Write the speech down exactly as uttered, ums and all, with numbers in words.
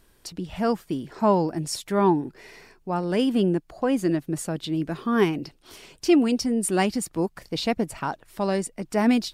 to be healthy, whole and strong, while leaving the poison of misogyny behind. Tim Winton's latest book, The Shepherd's Hut, follows a damaged